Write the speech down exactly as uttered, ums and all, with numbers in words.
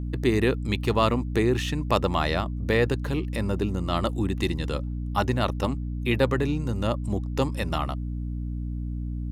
പേര് മിക്കവാറും പേർഷ്യൻ പദമായ ബേദഖൽ എന്നതിൽ നിന്നാണ് ഉരുത്തിരിഞ്ഞത്, അതിനർത്ഥം ഇടപെടലിൽ നിന്ന് മുക്തം എന്നാണ്.